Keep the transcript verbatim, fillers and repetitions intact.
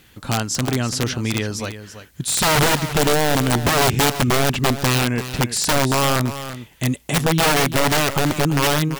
Somebody on social media is like, it's so hard to get in, and I really hate the management there, and it takes so long. And every year I go there, I'm in line